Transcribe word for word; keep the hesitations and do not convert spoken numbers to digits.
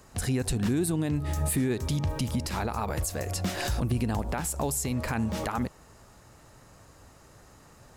Lösungen für die digitale Arbeitswelt. Und wie genau das aussehen kann, damit